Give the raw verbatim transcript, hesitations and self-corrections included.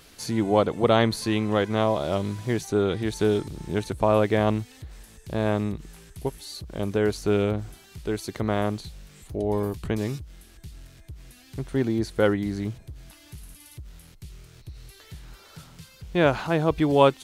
see what what I'm seeing right now. Um, here's the here's the here's the file again, and whoops, and there's the there's the command for printing. It really is very easy. Yeah, I hope you watch